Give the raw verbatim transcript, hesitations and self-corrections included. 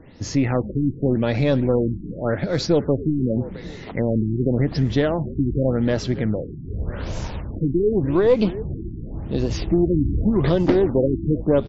to see how carefully my hand loads are, are still performing. And we're going to hit some gel, see what kind of a mess we can make. Today's rig is a Stevens two hundred that I picked up